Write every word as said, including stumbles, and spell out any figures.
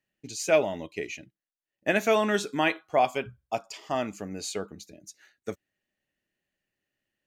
to sell on location. N F L owners might profit a ton from this circumstance. The